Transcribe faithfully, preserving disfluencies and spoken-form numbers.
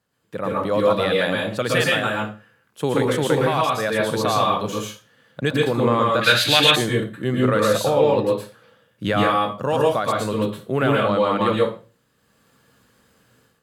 Rampi Otaniemeen. Se oli sen, sen ajan suuri, suuri, suuri haaste ja suuri saavutus. Nyt, Nyt kun, kun mä oon tässä Slash-ympyröissä ollut ja rohkaistunut unelmoimaan jo